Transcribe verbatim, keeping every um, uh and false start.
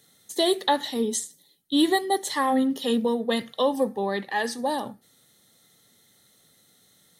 sake of haste, even the towing cable went overboard as well.